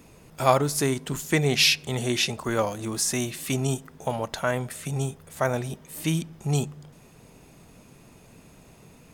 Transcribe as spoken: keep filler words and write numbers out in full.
how to say to finish in Haitian Creole. You will say fini one more time, fini, finally, fini.